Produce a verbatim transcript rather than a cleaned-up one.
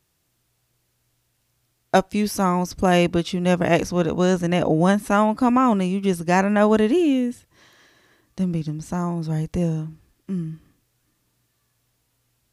a few songs played, but you never asked what it was, and that one song come on and you just gotta know what it is, them be them songs right there. Mm.